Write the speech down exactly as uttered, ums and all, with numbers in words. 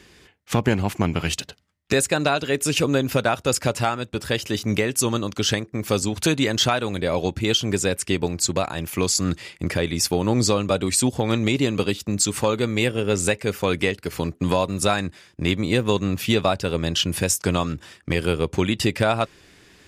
Fabian Hoffmann berichtet. Der Skandal dreht sich um den Verdacht, dass Katar mit beträchtlichen Geldsummen und Geschenken versuchte, die Entscheidungen der europäischen Gesetzgebung zu beeinflussen. In Kailis Wohnung sollen bei Durchsuchungen Medienberichten zufolge mehrere Säcke voll Geld gefunden worden sein. Neben ihr wurden vier weitere Menschen festgenommen. Mehrere Politiker hatten